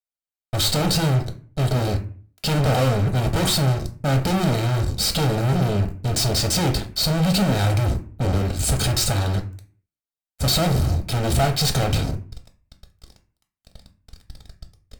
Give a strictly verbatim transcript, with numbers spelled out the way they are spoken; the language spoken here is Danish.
Stolthed i det kæmpe røven eller bukserne er denne lære sker med en intensitet, som vi kan mærke uden for kridtstregerne. For så kan vi faktisk godt